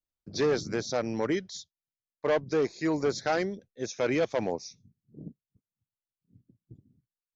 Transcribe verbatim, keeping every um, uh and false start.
Gest de Sant Moritz, prop de Hildesheim, es faria famós.